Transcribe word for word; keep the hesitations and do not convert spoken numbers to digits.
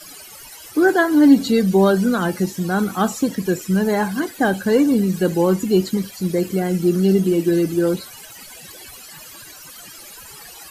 Buradan Haliç'i, Boğaz'ın arkasından Asya kıtasını veya hatta Karadeniz'de Boğaz'ı geçmek için bekleyen gemileri bile görebiliyoruz.